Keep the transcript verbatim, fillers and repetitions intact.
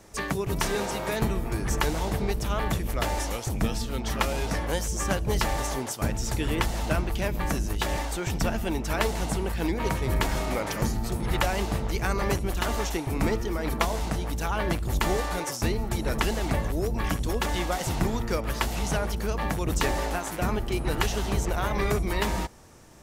Sie produzieren sie, wenn du willst, einen Haufen Methan-Tyfleins. Was ist denn das für ein Scheiß? Na, ist es halt nicht. Hast du ein zweites Gerät, dann bekämpfen sie sich. Zwischen zwei von den Teilen kannst du eine Kanüle klinken. Und dann schaust du zu, wie die deinen die anderen mit Methan verstinken. Mit dem eingebauten digitalen Mikroskop kannst du sehen, wie da drin der Mikrobenkrieg tobt. Die weiße Blutkörperchen fiese Antikörper produzieren, lassen damit gegnerische Riesenarmöwen in